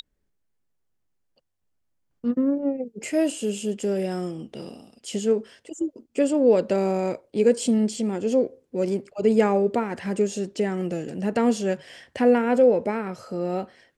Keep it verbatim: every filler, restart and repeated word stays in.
嗯，确实是这样的。其实就是就是我的一个亲戚嘛，就是我一我的幺爸，他就是这样的人。他当时他拉着我爸和